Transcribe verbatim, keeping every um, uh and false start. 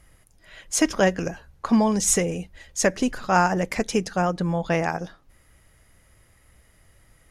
Cette règle, comme on le sait, s'appliquera à la cathédrale de Montréal.